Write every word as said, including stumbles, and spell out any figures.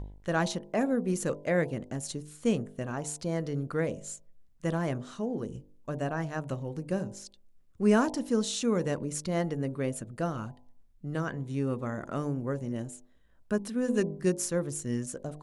that I should ever be so arrogant as to think that I stand in grace, that I am holy, or that I have the Holy Ghost. We ought to feel sure that we stand in the grace of God, not in view of our own worthiness, but through the good services of